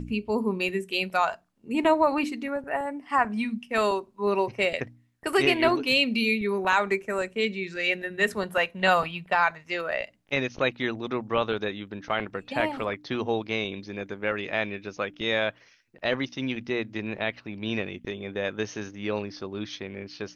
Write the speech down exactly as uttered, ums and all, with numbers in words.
people who made this game thought, you know what we should do with then? Have you kill the little kid. Because, like, yeah, in no game do you you allowed to kill a kid usually, and then this one's like, no, you gotta do it. And it's like your little brother that you've been trying to protect yeah. for, like, two whole games, and at the very end, you're just like, yeah, everything you did didn't actually mean anything, and that this is the only solution. It's just